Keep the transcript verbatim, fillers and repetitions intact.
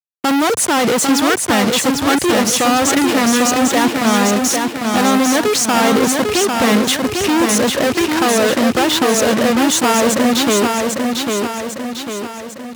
On one side is his workbench with plenty of saws and hammers and gaff knives, and on another side is the paint bench with paints of every color and brushes of every size and shape.